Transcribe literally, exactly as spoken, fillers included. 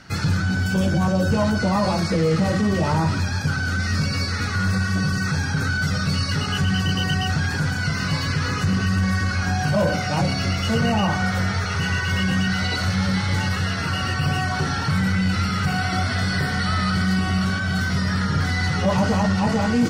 所以看到这种大原则的态度啊。 哦，来，这边啊，哦，阿传阿传你。